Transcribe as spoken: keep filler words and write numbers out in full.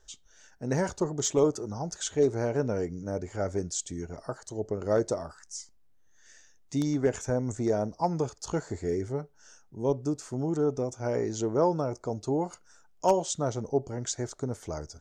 En de hertog besloot een handgeschreven herinnering naar de gravin te sturen, achter op een ruitenacht. Die werd hem via een ander teruggegeven, wat doet vermoeden dat hij zowel naar het kantoor als naar zijn opbrengst heeft kunnen fluiten.